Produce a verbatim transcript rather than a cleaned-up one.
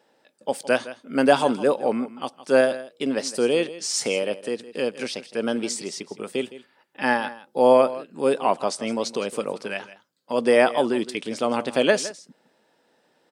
ofte. Men det handler jo om at uh, investorer ser etter uh, prosjekter med en viss risikoprofil, uh, og hvor avkastningen må stå i forhold til det. Og det alle utviklingsland har til felles,